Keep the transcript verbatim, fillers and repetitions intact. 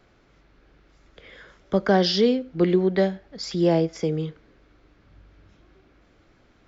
покажи блюдо с яйцами